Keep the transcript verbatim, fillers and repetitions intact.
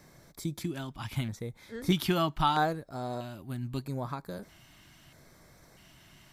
T Q L. I can't even say it. Mm-hmm. T Q L Pod uh, when booking Oaxaca.